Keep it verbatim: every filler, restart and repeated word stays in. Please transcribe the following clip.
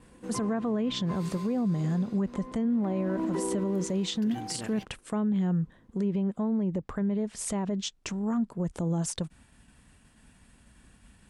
was a revelation of the real man with the thin layer of civilization stripped from him, leaving only the primitive savage drunk with the lust of